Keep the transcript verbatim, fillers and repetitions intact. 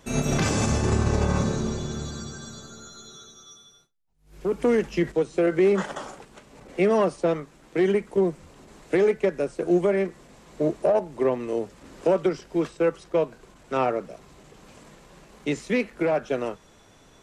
Putujući po Srbiji imao sam priliku, prilike da se uverim u ogromnu podršku srpskog naroda i svih građana